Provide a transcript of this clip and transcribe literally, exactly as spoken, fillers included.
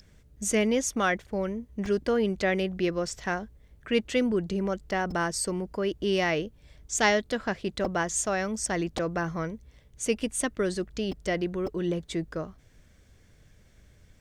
যেনে স্মাৰ্টফোন, দ্ৰুত ইণ্টাৰনেট ব্যৱস্থা, কৃত্ৰিম বুদ্ধিমত্তা বা চমুকৈ এ আই, স্বায়ত্তশাসিত বা স্বয়ংচালিত বাহন, চিকিৎসা প্ৰযুক্তি ইত্যাদিবোৰ উল্লেখযোগ্য।